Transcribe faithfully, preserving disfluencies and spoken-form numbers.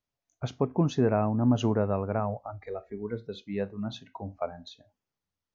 Es pot considerar una mesura del grau en què la figura es desvia d'una circumferència.